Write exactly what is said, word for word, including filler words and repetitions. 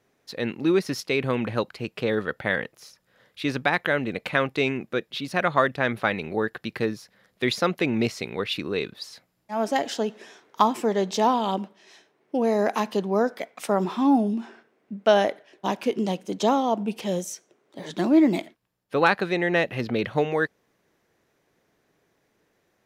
and Lewis has stayed home to help take care of her parents. She has a background in accounting, but she's had a hard time finding work because there's something missing where she lives. I was actually offered a job where I could work from home, but I couldn't take the job because there's no internet. The lack of internet has made homework